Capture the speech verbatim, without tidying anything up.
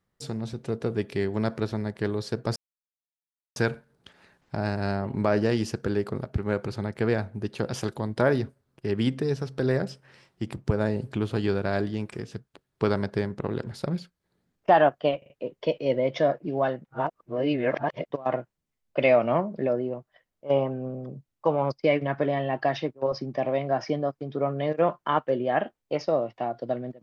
eso no se trata de que una persona que lo sepa hacer ah, vaya y se pelee con la primera persona que vea. De hecho, es al contrario, que evite esas peleas y que pueda incluso ayudar a alguien que se pueda meter en problemas, ¿sabes? Claro, que, eh, que eh, de hecho igual va a actuar, creo, ¿no? Lo digo. Em, como si hay una pelea en la calle que vos intervengas siendo cinturón negro a pelear, eso está totalmente